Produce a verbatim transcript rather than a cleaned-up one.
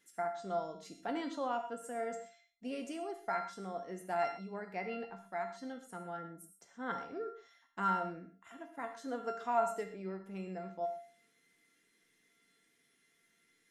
fractional chief financial officers. The idea with fractional is that you are getting a fraction of someone's time um, at a fraction of the cost if you were paying them full.